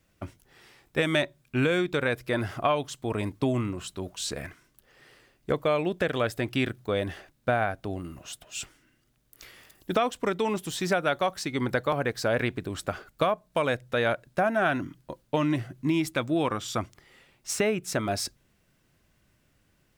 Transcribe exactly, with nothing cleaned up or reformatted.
Teemme löytöretken Augsburgin tunnustukseen, joka on luterilaisten kirkkojen päätunnustus. Nyt Augsburgin tunnustus sisältää kaksikymmentäkahdeksan eripituista kappaletta ja tänään on niistä vuorossa seitsemäs